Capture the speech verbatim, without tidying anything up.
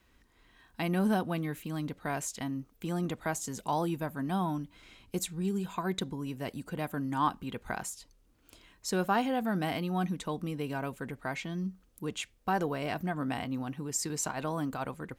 I know that when you're feeling depressed and feeling depressed is all you've ever known, it's really hard to believe that you could ever not be depressed. So if I had ever met anyone who told me they got over depression, which, by the way, I've never met anyone who was suicidal and got over depression,